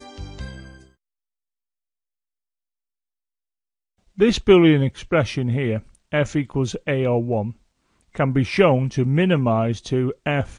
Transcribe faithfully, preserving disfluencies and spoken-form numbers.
This Boolean expression here, f equals a or one, can be shown to minimize to f